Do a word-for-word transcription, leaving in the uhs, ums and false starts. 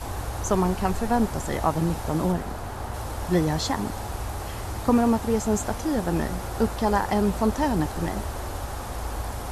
som man kan förvänta sig av en nittonåring. Blir jag känd? Kommer de att resa en staty över mig? Uppkalla en fontän efter mig?